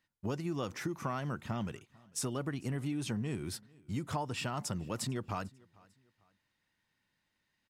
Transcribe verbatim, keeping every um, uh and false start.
Whether you love true crime or comedy, celebrity interviews or news, you call the shots on what's in your pod.